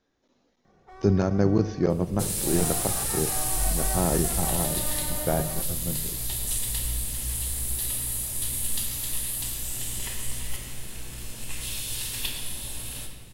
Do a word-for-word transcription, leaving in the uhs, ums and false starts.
Dyna newyddion ofnadwy yn y bapur yn y hau a ai i ben y mynydd.